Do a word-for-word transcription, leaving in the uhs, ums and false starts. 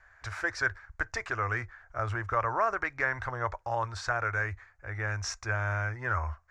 to fix it, particularly as we've got a rather big game coming up on Saturday against, uh, you know,